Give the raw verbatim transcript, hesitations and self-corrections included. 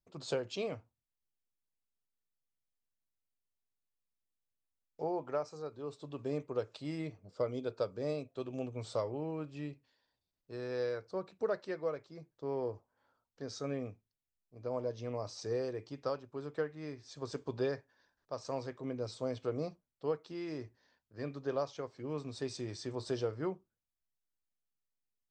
Tudo certinho? Oh, graças a Deus, tudo bem por aqui. A família tá bem, todo mundo com saúde. É, tô aqui por aqui agora aqui. Tô pensando em, em dar uma olhadinha numa série aqui e tal. Depois eu quero que, se você puder, passar umas recomendações pra mim. Tô aqui vendo The Last of Us, não sei se, se você já viu.